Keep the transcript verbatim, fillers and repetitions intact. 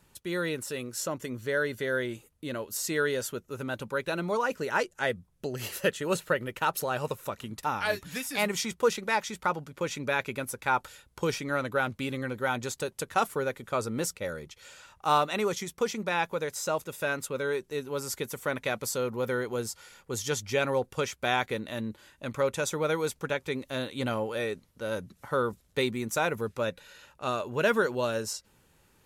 experiencing something very, very, you know, serious with, with a mental breakdown. And more likely, I, I believe that she was pregnant. Cops lie all the fucking time. Uh, this is... And if she's pushing back, she's probably pushing back against the cop, pushing her on the ground, beating her on the ground just to, to cuff her. That could cause a miscarriage. Um, anyway, she's pushing back, whether it's self-defense, whether it, it was a schizophrenic episode, whether it was, was just general pushback and, and, and protest, or whether it was protecting, uh, you know, a, the, her baby inside of her. But uh, whatever it was,